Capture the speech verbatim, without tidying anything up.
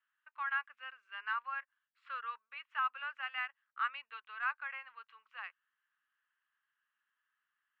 कोणाक जर जनावर सोरोप बी चाबलो जाल्यार आमी दोतोरा कडेन वचूंक जाय.